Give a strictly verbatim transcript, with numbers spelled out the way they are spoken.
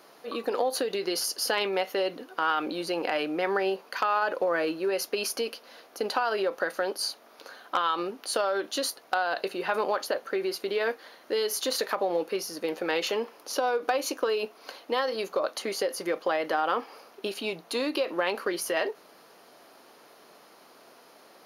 You can also do this same method um, using a memory card or a U S B stick. It's entirely your preference. Um, so just uh, if you haven't watched that previous video, there's just a couple more pieces of information. So basically, now that you've got two sets of your player data, if you do get rank reset,